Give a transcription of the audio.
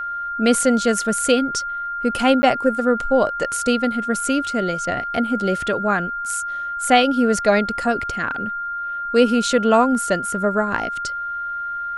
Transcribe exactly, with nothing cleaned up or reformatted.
Messengers were sent, who came back with the report that Stephen had received her letter and had left at once, saying he was going to Coketown, where he should long since have arrived.